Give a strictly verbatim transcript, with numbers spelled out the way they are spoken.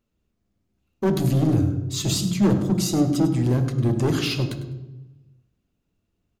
Hauteville se situe à proximité du lac de Der Schotte.